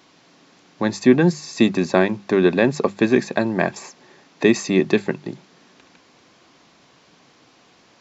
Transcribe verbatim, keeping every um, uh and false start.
when students see design through the lens of physics and maths they see it differently